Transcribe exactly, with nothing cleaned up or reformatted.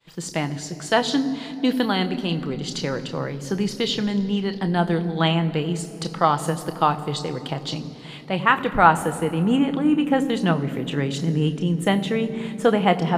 the Spanish succession, Newfoundland became British territory, so these fishermen needed another land base to process the codfish they were catching. They have to process it immediately because there's no refrigeration in the eighteenth century, so they had to have